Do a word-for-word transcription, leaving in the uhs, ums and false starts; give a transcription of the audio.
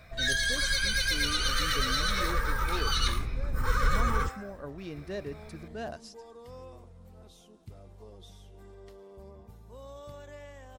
And if this history is even mediocre poetry, how much more are we indebted to the best?